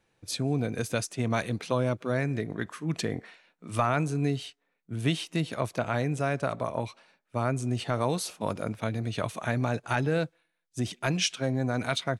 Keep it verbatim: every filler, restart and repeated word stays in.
ist das Thema Employer Branding, Recruiting wahnsinnig wichtig auf der einen Seite, aber auch wahnsinnig herausfordernd, weil nämlich auf einmal alle sich anstrengen, ein attraktives